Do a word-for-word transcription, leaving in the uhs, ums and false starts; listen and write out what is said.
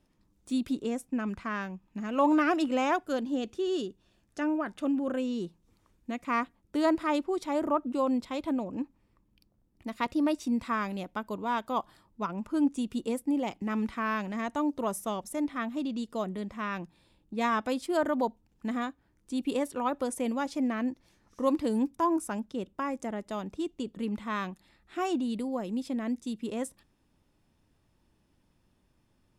จี พี เอส นำทางนะคะลงน้ำอีกแล้วเกิดเหตุที่จังหวัดชลบุรีนะคะเตือนภัยผู้ใช้รถยนต์ใช้ถนนนะคะที่ไม่ชินทางเนี่ยปรากฏว่าก็หวังพึ่ง จี พี เอส นี่แหละนำทางนะคะต้องตรวจสอบเส้นทางให้ดีๆก่อนเดินทางอย่าไปเชื่อระบบนะคะ จี พี เอส ร้อยเปอร์เซ็นต์ ว่าเช่นนั้นรวมถึงต้องสังเกตป้ายจราจรที่ติดริมทางให้ดีด้วยมิฉะนั้น จี พี เอส